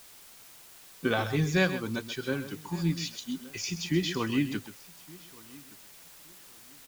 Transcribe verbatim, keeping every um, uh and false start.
La réserve naturelle de Kouriľky est située sur l'île de Kouriľ.